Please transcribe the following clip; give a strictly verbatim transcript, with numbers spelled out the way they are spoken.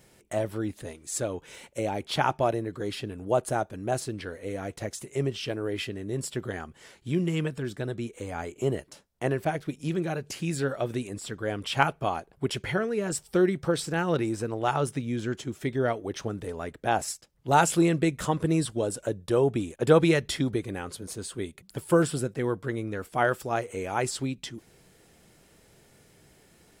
everything. So A I chatbot integration in WhatsApp and Messenger, A I text to image generation in Instagram, you name it, there's going to be A I in it. And in fact, we even got a teaser of the Instagram chatbot, which apparently has thirty personalities and allows the user to figure out which one they like best. Lastly, in big companies was Adobe. Adobe had two big announcements this week. The first was that they were bringing their Firefly A I suite to